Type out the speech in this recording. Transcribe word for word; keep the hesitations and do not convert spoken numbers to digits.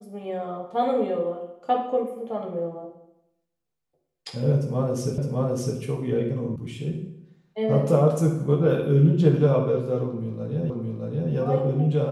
mı ya? Tanımıyorlar. Kalp konusunu tanımıyorlar. Evet, maalesef maalesef çok yaygın oldu bu şey. Evet. Hatta artık böyle ölünce bile haberdar olmuyorlar ya, olmuyorlar ya ya da Aynen. ölünce